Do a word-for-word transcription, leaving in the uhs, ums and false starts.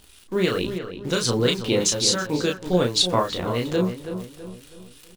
Really, those Olympians have certain good points far down in them.